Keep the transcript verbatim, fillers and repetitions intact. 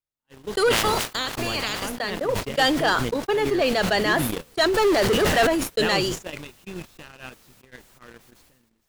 తూర్పు ఆగ్నేయ రాజస్థాన్లో గంగా ఉపనదులైన బనాస్, చంబల్ నదులు ప్రవహిస్తున్నాయి.